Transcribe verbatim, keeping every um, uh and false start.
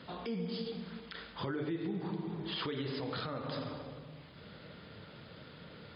et dit : relevez-vous, soyez sans crainte.